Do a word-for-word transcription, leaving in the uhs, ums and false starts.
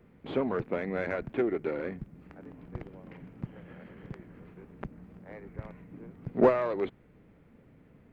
Summer thing, they had two today. I didn't see the one on Andy Johnson. Well, it was